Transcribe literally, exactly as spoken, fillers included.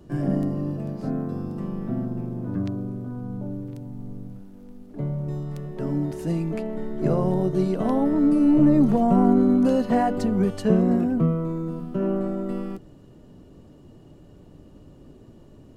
Don't think you're the only one that had to return.